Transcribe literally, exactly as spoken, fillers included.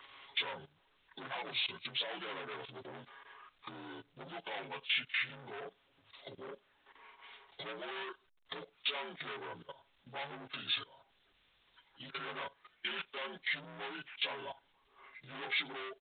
자, 하고 있어요. 지금 사우디아라비아 같은 경우는 그 목욕가와 같이 긴 거 하고 그걸 복장 계획을 합니다. 마음부터 이세가. 이렇게 하면 일단 긴 머리 잘라. 유럽식으로